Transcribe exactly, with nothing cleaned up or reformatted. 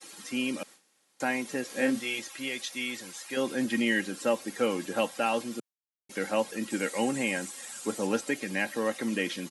team of scientists, M Ds, P H Ds, and skilled engineers at Self Decode to help thousands of people take their health into their own hands with holistic and natural recommendations